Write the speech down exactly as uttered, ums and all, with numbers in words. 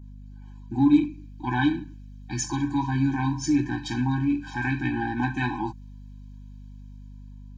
Guri, orain, aizkorriko gailurra utzi eta txangoari jarraipena ematea dago.